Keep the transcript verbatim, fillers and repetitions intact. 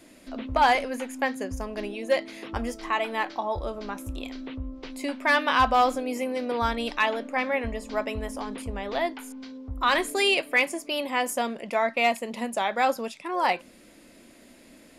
but it was expensive, so I'm going to use it. I'm just patting that all over my skin. To prime my eyeballs, I'm using the Milani eyelid primer, and I'm just rubbing this onto my lids. Honestly, Frances Bean has some dark ass intense eyebrows, which I kind of like.